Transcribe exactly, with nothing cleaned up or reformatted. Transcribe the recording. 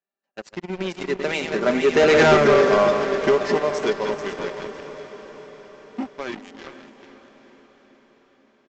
Scrivimi direttamente tramite Telegram. Chiocciola Stefano Fitec. Vai.